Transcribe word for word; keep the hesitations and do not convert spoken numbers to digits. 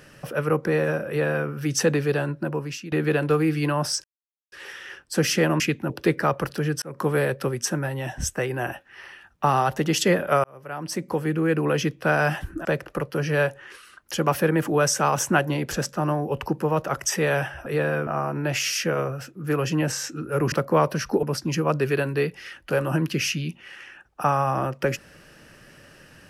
V Evropě je více dividend nebo vyšší dividendový výnos, což je jenom šitná optika, protože celkově je to víceméně stejné. A teď ještě v rámci covidu je důležité aspekt, protože třeba firmy v U S A snadněji přestanou odkupovat akcie, je, než vyloženě růst taková trošku obosnižovat dividendy, to je mnohem těžší. A takže